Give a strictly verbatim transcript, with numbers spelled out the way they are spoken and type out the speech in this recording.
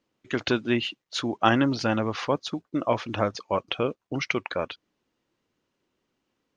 Das entwickelte sich zu einem seiner bevorzugten Aufenthaltsorte um Stuttgart.